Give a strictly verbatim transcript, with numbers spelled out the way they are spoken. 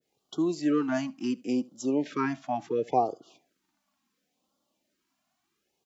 two zero nine eight eight zero five four four five.